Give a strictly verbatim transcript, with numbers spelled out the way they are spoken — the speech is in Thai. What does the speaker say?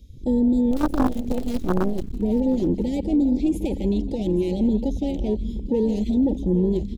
เออมึงว่าจะทายทายของมึงอะไว้วันหลังก็ได้ก็มึงให้เสร็จอันนี้ก่อนไงแล้วมึงก็ค่อยเอาเวลาทั้งหมดของมึงอะ